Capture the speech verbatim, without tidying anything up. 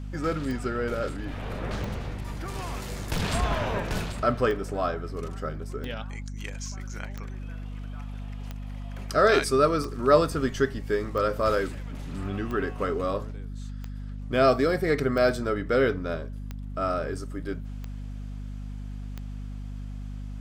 These enemies are right at me. I'm playing this live is what I'm trying to say. Yeah. Yes, exactly. Alright, so that was a relatively tricky thing, but I thought I maneuvered it quite well. Now, the only thing I could imagine that would be better than that uh, is if we did